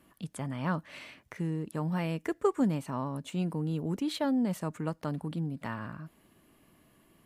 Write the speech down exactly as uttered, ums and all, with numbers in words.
있잖아요. 그 영화의 끝부분에서 주인공이 오디션에서 불렀던 곡입니다.